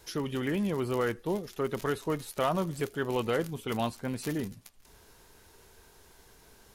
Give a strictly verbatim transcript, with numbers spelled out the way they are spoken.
Большее удивление вызывает то, что это происходит в странах, где преобладает мусульманское население.